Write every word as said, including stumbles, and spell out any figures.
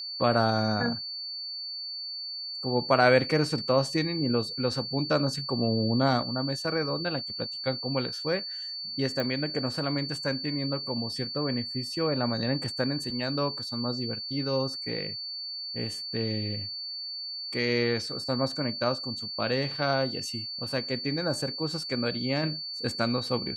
para, como para ver qué resultados tienen y los, los apuntan así como una, una mesa redonda en la que platican cómo les fue y están viendo que no solamente están teniendo como cierto beneficio en la manera en que están enseñando, que son más divertidos, que este que so- están más conectados con su pareja y así. O sea, que tienden a hacer cosas que no harían estando sobrios.